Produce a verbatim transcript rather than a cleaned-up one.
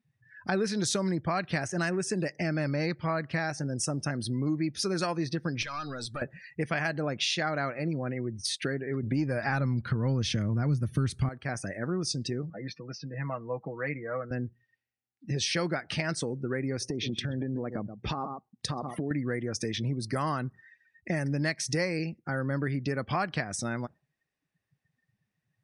I listen to so many podcasts, and I listen to M M A podcasts and then sometimes movie. So there's all these different genres. But if I had to like shout out anyone, it would straight it would be the Adam Carolla Show. That was the first podcast I ever listened to. I used to listen to him on local radio, and then his show got canceled. The radio station turned into like a pop top forty radio station. He was gone. And the next day, I remember he did a podcast, and I'm like,